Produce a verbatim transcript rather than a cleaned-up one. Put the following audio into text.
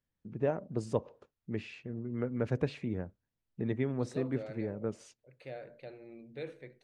بتاع بالظبط، مش م- ما فتش فيها، لان في ممثلين بالظبط بيفتوا فيها يعني. بس. ك... كان بيرفكت